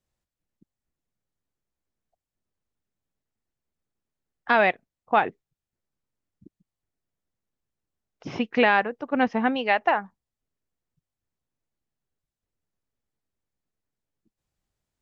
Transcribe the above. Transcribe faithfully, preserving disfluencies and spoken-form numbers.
A ver, ¿cuál? Sí, claro, tú conoces a mi gata.